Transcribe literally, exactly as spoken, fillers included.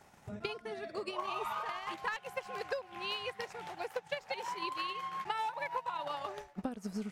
Piękne, że drugie miejsce. I tak jesteśmy dumni, jesteśmy po prostu przeszczęśliwi. Mało brakowało. Bardzo wzruszające.